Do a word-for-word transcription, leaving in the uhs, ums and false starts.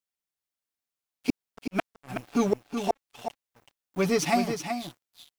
Who worked with his hands.